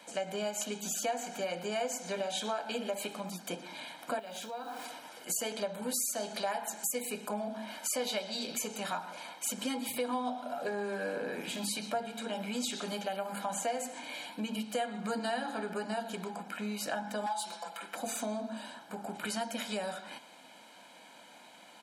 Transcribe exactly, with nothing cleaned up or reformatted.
La déesse Laetitia, c'était la déesse de la joie et de la fécondité. Pourquoi la joie ? Ça éclabousse, ça éclate, c'est fécond, ça jaillit, et cetera. C'est bien différent, euh, je ne suis pas du tout linguiste, je connais que la langue française, mais du terme bonheur, le bonheur qui est beaucoup plus intense, beaucoup plus profond, beaucoup plus intérieur.